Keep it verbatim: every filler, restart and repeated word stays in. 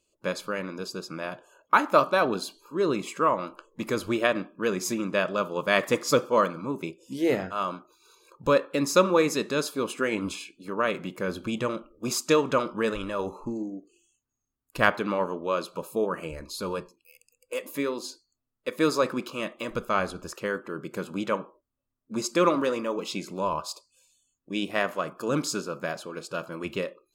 best friend and this, this, and that. I thought that was really strong because we hadn't really seen that level of acting so far in the movie. Yeah. Um, but in some ways it does feel strange. You're right, because we don't, we still don't really know who Captain Marvel was beforehand. So it, it feels, it feels like we can't empathize with this character because we don't, we still don't really know what she's lost. We have like glimpses of that sort of stuff, and we get